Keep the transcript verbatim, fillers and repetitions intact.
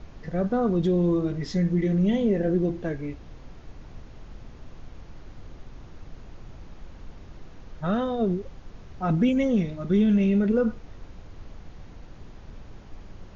देख रहा था वो जो रिसेंट वीडियो नहीं आई रवि गुप्ता की। हाँ, अभी नहीं है, अभी नहीं मतलब